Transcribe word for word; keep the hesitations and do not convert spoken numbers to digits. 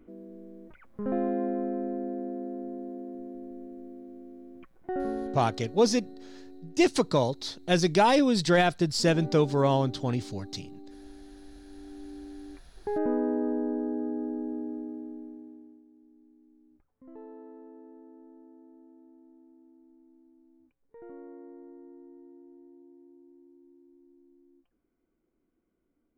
Pocket. Was it difficult as a guy who was drafted seventh overall in twenty fourteen?